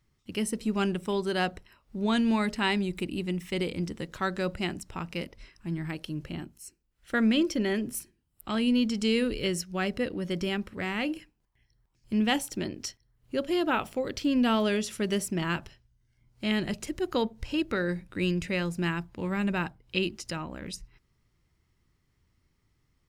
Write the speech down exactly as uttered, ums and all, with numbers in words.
I guess if you wanted to fold it up one more time, you could even fit it into the cargo pants pocket on your hiking pants. For maintenance, all you need to do is wipe it with a damp rag. Investment. You'll pay about fourteen dollars for this map, and a typical paper Green Trails map will run about eight dollars.